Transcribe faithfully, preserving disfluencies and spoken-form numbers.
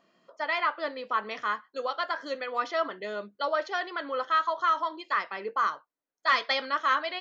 จะได้รับเงินรีฟันไหมคะหรือว่าก็จะคืนเป็นวอเชอร์เหมือนเดิมแล้ววอเชอร์นี่มันมูลค่าคร่าวๆห้องที่จ่ายไปหรือเปล่าจ่ายเต็มนะคะไม่ได้